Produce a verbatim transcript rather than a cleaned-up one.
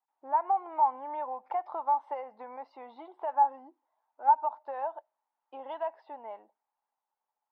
L'amendement numéro quatre-vingt-seize de Monsieur Gilles Savary, rapporteur, est rédactionnel.